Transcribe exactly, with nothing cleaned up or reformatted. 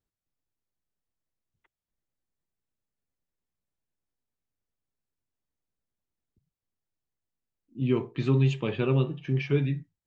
Yok, biz onu hiç başaramadık. Çünkü şöyle diyeyim.